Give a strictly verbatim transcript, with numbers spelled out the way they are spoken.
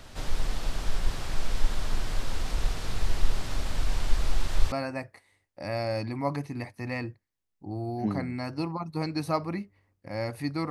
بلدك آه، لمواجهة الاحتلال. مم. وكان دور برضه هند صبري آه، في دور